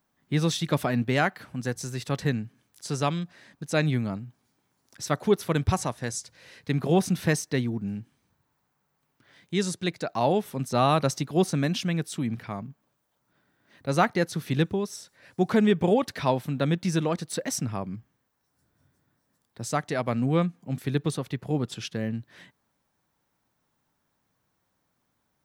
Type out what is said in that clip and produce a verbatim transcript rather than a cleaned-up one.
Jesus stieg auf einen Berg und setzte sich dorthin, zusammen mit seinen Jüngern. Es war kurz vor dem Passafest, dem großen Fest der Juden. Jesus blickte auf und sah, dass die große Menschenmenge zu ihm kam. Da sagte er zu Philippus: Wo können wir Brot kaufen, damit diese Leute zu essen haben? Das sagte er aber nur, um Philippus auf die Probe zu stellen.